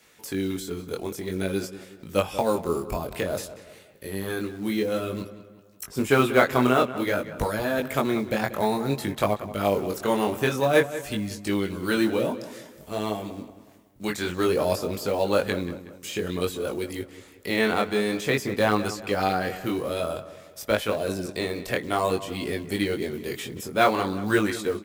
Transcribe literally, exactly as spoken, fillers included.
too. So that once again, that is the Harbor Podcast. And we, um, some shows we got coming up. We got Brad coming back on to talk about what's going on with his life. He's doing really well, um, which is really awesome. So I'll let him share most of that with you. And I've been chasing down this guy who uh, specializes in technology and video game addiction. So that one I'm really stoked